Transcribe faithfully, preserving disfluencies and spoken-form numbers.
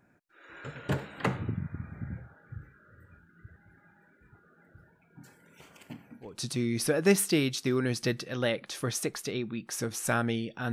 What to do. So at this stage, the owners did elect for six to eight weeks of Sammy and